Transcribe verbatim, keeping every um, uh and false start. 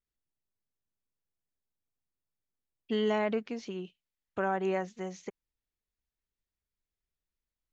Claro que sí. Probarías desde